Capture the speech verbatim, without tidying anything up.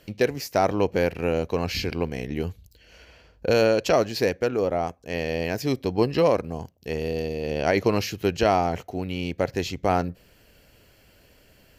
intervistarlo per conoscerlo meglio. Eh, ciao Giuseppe, allora, eh, innanzitutto buongiorno, eh, hai conosciuto già alcuni partecipanti